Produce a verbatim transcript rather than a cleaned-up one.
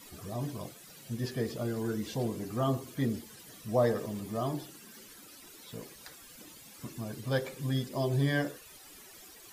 the ground. Well, in this case I already soldered the ground pin wire on the ground. So put my black lead on here,